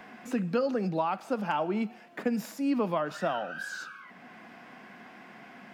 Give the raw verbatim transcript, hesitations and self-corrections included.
basic building blocks of how we conceive of ourselves.